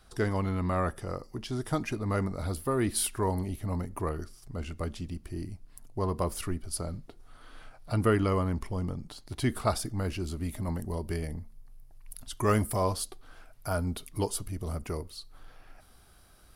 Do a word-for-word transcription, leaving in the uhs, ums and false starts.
going on in America, which is a country at the moment that has very strong economic growth measured by G D P, well above three percent, and very low unemployment, the two classic measures of economic well-being. It's growing fast and lots of people have jobs.